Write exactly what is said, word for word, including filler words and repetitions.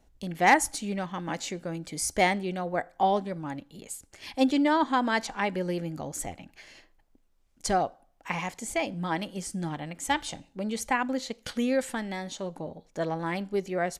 invest, you know how much you're going to spend, you know where all your money is. And you know how much I believe in goal setting. So I have to say, money is not an exception. When you establish a clear financial goal that aligns with your